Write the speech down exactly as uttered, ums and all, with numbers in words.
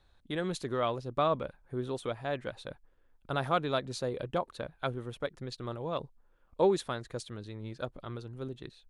You know, Mister Goral is a barber who is also a hairdresser, and I hardly like to say a doctor out of respect to Mister Manuel, always finds customers in these upper Amazon villages.